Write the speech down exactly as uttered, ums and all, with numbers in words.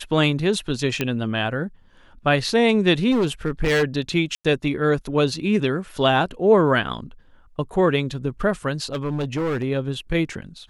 explained his position in the matter by saying that he was prepared to teach that the earth was either flat or round, according to the preference of a majority of his patrons.